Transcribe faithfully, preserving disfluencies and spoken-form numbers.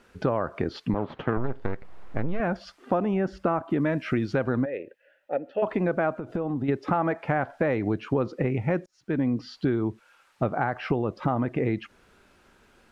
darkest, most horrific, and yes, funniest documentaries ever made. I'm talking about the film The Atomic Cafe, which was a head-spinning stew of actual atomic age